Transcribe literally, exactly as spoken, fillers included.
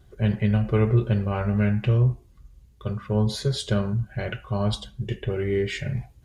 An inoperable environmental control system had caused deterioration.